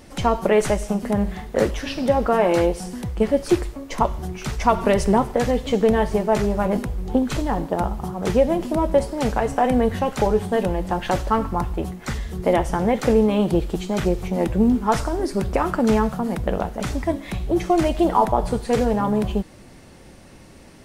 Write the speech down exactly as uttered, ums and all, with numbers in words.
Չապրես, այսինքն չշրջագա ես, գեղեցիկ չապրես, լավ տեղեր չգնաս եւ այլ եւ այլն։ Ինչին է դա համը։ Եվ մենք հիմա տեսնում ենք, այս տարի մենք շատ կորուստներ ունեցանք, շատ թանկ մարդիկ, դերասաններ կլինեին, երգիչներ, երգիչներ։ Դու հասկանում ես, որ կյանքը մի անգամ է տրված, այսինքն ինչ որ մեկին ապացուցելու են ամեն ինչ